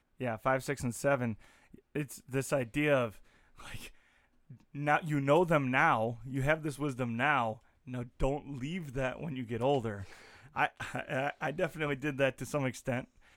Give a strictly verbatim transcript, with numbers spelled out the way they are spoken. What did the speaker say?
Yeah, five, six, and seven. It's this idea of like, now you know them now. You have this wisdom now. Now don't leave that when you get older. I I, I definitely did that to some extent.